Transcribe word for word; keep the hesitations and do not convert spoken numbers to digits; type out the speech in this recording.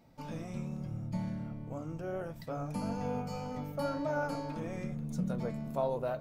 Pain, wonder if I'll ever find my way. Sometimes I follow that